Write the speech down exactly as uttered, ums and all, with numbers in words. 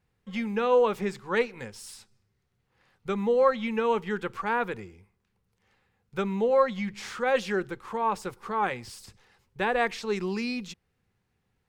you know of his greatness, the more you know of your depravity, the more you treasure the cross of Christ, that actually leads you